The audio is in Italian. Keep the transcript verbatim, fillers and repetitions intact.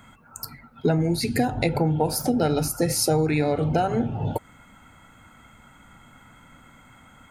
La musica è composta dalla stessa O'Riordan